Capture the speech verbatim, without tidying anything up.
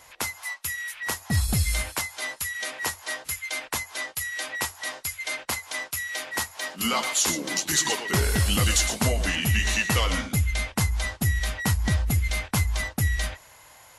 Lapsus Discotech, la disco móvil digital.